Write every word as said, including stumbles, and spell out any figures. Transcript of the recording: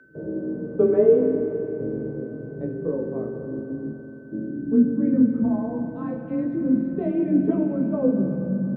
The Maine, and Pearl Harbor. When freedom called, I answered and stayed until it was over.